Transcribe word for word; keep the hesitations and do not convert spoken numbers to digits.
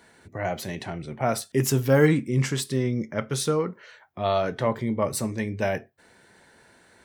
perhaps any times in the past. It's a very interesting episode uh, talking about something that